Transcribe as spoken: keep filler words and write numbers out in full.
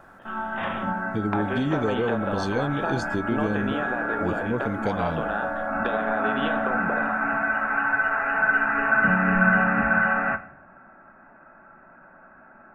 D wagi d arraw n Meẓyan i as-d-ilulen di tmurt n Kanɛan.